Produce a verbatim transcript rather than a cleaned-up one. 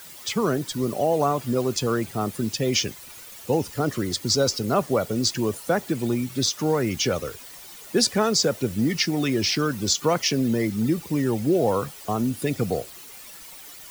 deterrent to an all-out military confrontation. Both countries possessed enough weapons to effectively destroy each other. This concept of mutually assured destruction made nuclear war unthinkable.